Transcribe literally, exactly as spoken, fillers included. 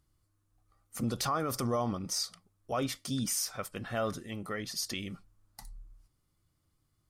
From the time of the Romans, white geese have been held in great esteem.